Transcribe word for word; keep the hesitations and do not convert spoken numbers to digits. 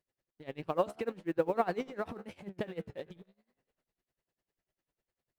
يعني خلاص كده مش بيدوروا عليه، راحوا الناحيه الثانيه تقريبا.